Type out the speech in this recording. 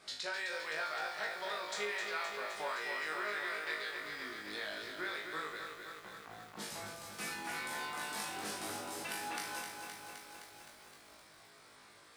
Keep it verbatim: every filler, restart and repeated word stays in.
to tell you that we have a heck of a little teenage opera for you. You're really going to dig it. Mm, yeah, it's really groovy.